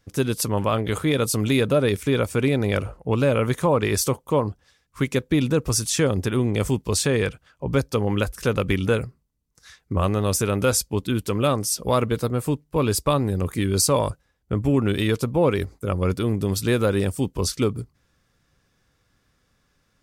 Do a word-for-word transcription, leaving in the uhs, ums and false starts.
Tidigt som han var engagerad som ledare i flera föreningar och lärarvikarie i Stockholm, skickat bilder på sitt kön till unga fotbollstjejer och bett dem om lättklädda bilder. Mannen har sedan dess bott utomlands och arbetat med fotboll i Spanien och i U S A, men bor nu i Göteborg där han varit ungdomsledare i en fotbollsklubb.